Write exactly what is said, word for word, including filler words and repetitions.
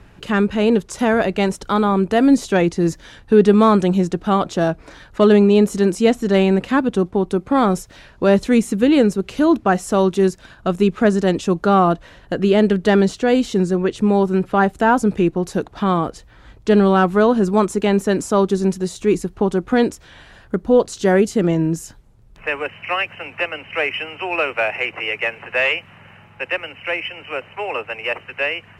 campaign of terror against unarmed demonstrators who are demanding his departure, following the incidents yesterday in the capital, Port-au-Prince, where three civilians were killed by soldiers of the Presidential Guard at the end of demonstrations in which more than five thousand people took part. General Avril has once again sent soldiers into the streets of Port-au-Prince, reports Jerry Timmins. There were strikes and demonstrations all over Haiti again today. The demonstrations were smaller than yesterday,